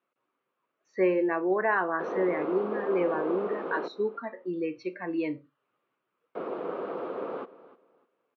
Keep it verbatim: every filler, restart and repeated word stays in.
Se elabora a base de harina, levadura, azúcar y leche caliente.